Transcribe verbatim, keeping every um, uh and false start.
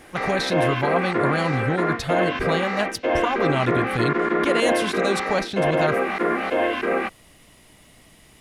The questions revolving around your retirement plan, that's probably not a good thing. Get answers to those questions with our